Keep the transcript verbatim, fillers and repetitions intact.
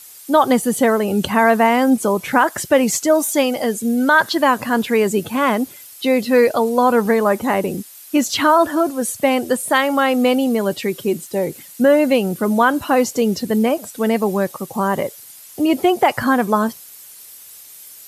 Not necessarily in caravans or trucks, but he's still seen as much of our country as he can due to a lot of relocating. His childhood was spent the same way many military kids do, moving from one posting to the next whenever work required it. And you'd think that kind of life